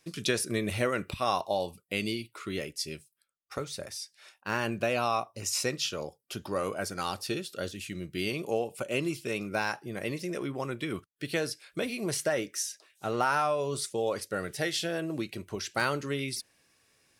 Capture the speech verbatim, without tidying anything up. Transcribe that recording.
simply just an inherent part of any creative process. And they are essential to grow as an artist, as a human being, or for anything that, you know, anything that we want to do. Because making mistakes allows for experimentation. We can push boundaries.